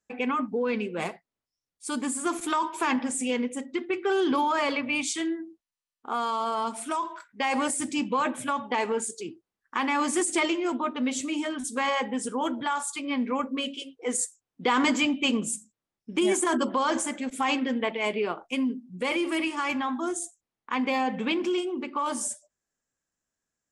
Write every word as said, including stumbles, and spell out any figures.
I cannot go anywhere. So this is a flock fantasy, and it's a typical lower elevation uh, flock diversity, bird flock diversity. And I was just telling you about the Mishmi Hills, where this road blasting and road making is damaging things. These yeah. are the birds that you find in that area in very, very high numbers, and they are dwindling because